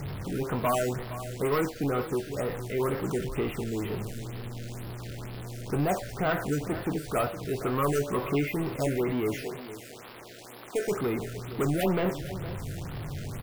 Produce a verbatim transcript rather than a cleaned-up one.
You combine aortic stenosis and aortic regurgitation lesion. The next characteristic to discuss is the murmur's location and radiation. Typically, when young men